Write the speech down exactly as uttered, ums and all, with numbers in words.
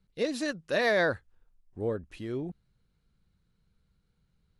"Is it there?" roared Pew.